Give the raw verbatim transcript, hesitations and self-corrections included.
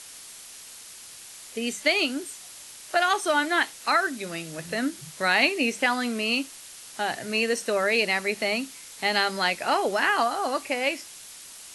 these things. But also, I'm not arguing with him, right? He's telling me, uh, me the story and everything. And I'm like, oh, wow, oh, okay.